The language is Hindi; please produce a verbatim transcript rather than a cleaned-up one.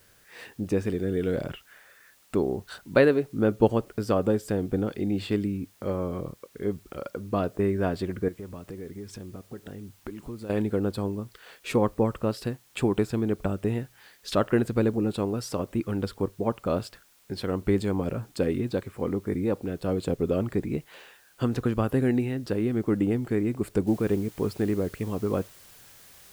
जैसे लेना ले लो यार। तो बाय द वे मैं बहुत ज़्यादा इस टाइम पे ना इनिशियली बातें एग्जैजरेट करके बातें करके इस टाइम पे आपका टाइम बिल्कुल ज़ाया नहीं करना चाहूँगा। शॉर्ट पॉडकास्ट है, छोटे से में निपटाते हैं। स्टार्ट करने से पहले बोलना चाहूँगा साथी अंडरस्कोर पॉडकास्ट इंस्टाग्राम पेज है हमारा, जाइए जाके फॉलो करिए, अपने अच्छा विचार प्रदान करिए। हमसे कुछ बातें करनी है, जाइए मेरे को डीएम करिए, गुफ्तगू करेंगे पर्सनली बैठ के वहाँ पे बात